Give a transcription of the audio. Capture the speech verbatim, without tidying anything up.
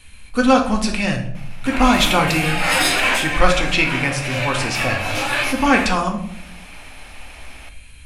Good luck once again. Goodbye, Stardine. She pressed her cheek against the horse's head. Goodbye, Tom.